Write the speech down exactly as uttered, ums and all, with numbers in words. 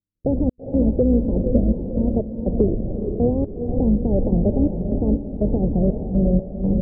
ก็คือมันจะมีสายเสียงมากกว่าปกติเพราะว่าต่างฝ่ายต่างก็ต้องทำในส่วนของตัวเอง